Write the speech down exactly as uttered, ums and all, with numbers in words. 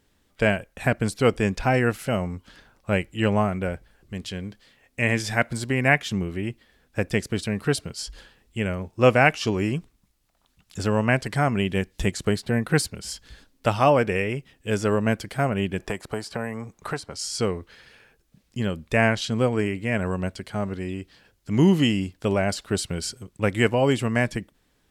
that happens throughout the entire film, like Yolanda mentioned, and it just happens to be an action movie that takes place during Christmas. You know, Love Actually is a romantic comedy that takes place during Christmas. The Holiday is a romantic comedy that takes place during Christmas. So, you know, Dash and Lily, again, a romantic comedy. The movie The Last Christmas, like you have all these romantic